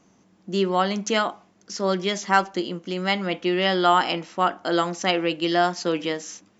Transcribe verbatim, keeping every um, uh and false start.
the volunteer soldiers helped to implement martial law and fought alongside regular soldiers